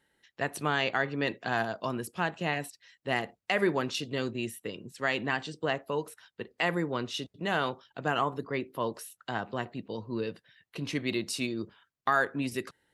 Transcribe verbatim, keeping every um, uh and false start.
That's my argument uh, on this podcast, that everyone should know these things, right? Not just Black folks, but everyone should know about all the great folks, uh, Black people who have contributed to art, music,